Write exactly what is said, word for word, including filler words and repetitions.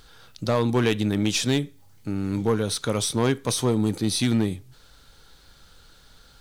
Да, он более динамичный, более скоростной, по-своему интенсивный.